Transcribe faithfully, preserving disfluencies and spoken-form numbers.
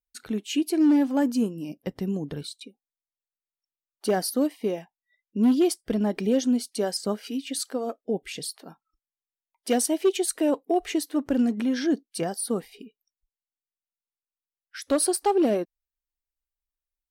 исключительное владение этой мудростью. Теософия не есть принадлежность теософического общества. Теософическое общество принадлежит теософии. Что составляет